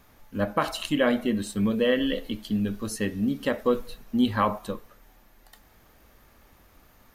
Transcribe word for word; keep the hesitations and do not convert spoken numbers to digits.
La particularité de ce modèle est qu'il ne possède ni capote ni hardtop.